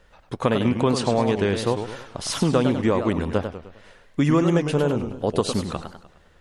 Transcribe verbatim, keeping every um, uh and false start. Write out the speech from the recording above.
북한의 인권 상황에 대해서 상당히 우려하고 있는데 의원님의 견해는 어떻습니까?